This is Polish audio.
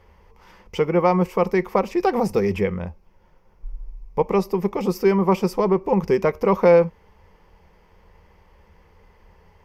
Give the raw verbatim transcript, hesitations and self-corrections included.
Przegrywamy w czwartej kwarcie i tak was dojedziemy. Po prostu wykorzystujemy wasze słabe punkty i tak trochę